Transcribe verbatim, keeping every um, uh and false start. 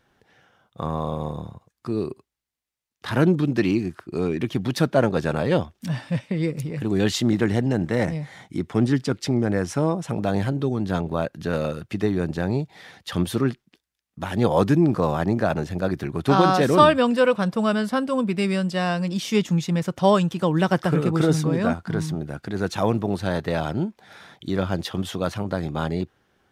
어, 그 다른 분들이 그 이렇게 묻혔다는 거잖아요. 예, 예. 그리고 열심히 일을 했는데 예. 이 본질적 측면에서 상당히 한동훈 장관, 저 비대위원장이 점수를 많이 얻은 거 아닌가 하는 생각이 들고 두 번째로는 아, 설 명절을 관통하면서 한동훈 비대위원장은 이슈의 중심에서 더 인기가 올라갔다 그렇게 그, 보시는 그렇습니다. 거예요? 그렇습니다. 음. 그래서 자원봉사에 대한 이러한 점수가 상당히 많이